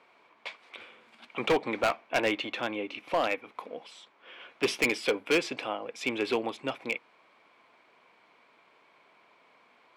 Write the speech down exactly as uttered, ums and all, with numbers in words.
I'm talking about an A T Tiny eighty-five, of course. This thing is so versatile, it seems there's almost nothing it